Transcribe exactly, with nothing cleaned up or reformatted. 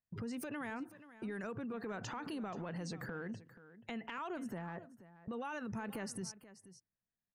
pussyfooting around. You're an open book about talking about what has occurred. And out of that, a lot of the podcast this